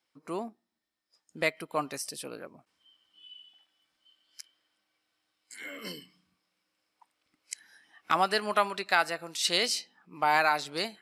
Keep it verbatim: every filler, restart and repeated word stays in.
To back to কন্টেস্টে চলে যাব। আমাদের মোটামুটি কাজ এখন শেষ, বায়ার আসবে,